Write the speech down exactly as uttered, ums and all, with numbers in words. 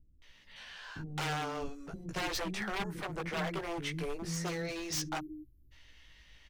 Um, there's a term from the Dragon Age game series. Uh,